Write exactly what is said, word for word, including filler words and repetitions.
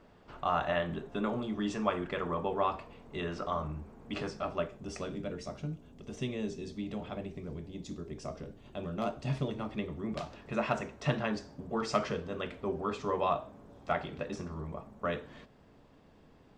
Uh, and the only reason why you would get a Roborock is um, because of like the slightly better suction. But the thing is, is we don't have anything that would need super big suction, and we're not definitely not getting a Roomba because that has like ten times worse suction than like the worst robot vacuum that isn't a Roomba, right?